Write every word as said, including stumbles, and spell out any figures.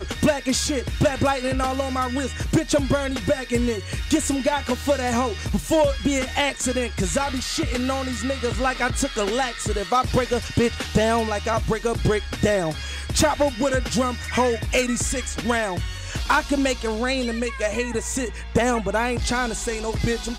Black as shit, black lightning all on my wrist. Bitch, I'm Bernie back in it. Get some Geico for that hoe before it be an accident. Cause I be shitting on these niggas like I took a laxative. I break a bitch down like I break a brick down. Chopper with a drum, hold eighty-six round. I can make it rain and make a hater sit down, but I ain't trying to say no bitch, I'm